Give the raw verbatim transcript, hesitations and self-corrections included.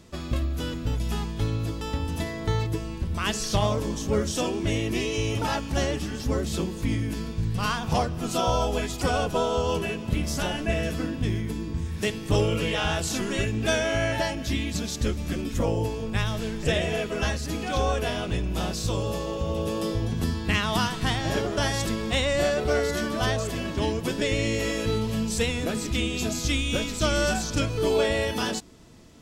My sorrows were so many, my pleasures were so few. My heart was always troubled, and peace I never knew. Then fully I surrendered, and Jesus took control. Now there's everlasting joy down in my soul. Now I have everlasting, everlasting joy within. Since Jesus, Jesus took away my sin.